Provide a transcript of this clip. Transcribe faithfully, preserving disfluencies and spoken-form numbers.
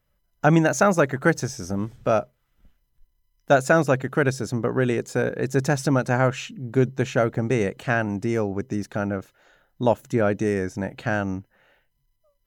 I mean, that sounds like a criticism, but that sounds like a criticism, but really it's a it's a testament to how sh- good the show can be. It can deal with these kind of lofty ideas, and it can